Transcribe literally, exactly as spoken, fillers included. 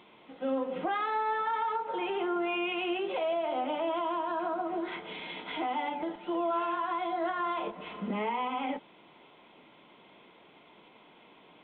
So proudly we hailed at the twilight last